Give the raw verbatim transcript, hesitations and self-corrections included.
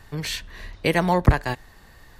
era molt precari.